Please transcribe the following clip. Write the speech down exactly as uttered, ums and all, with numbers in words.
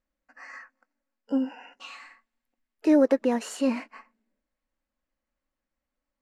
嗯，对我的表现。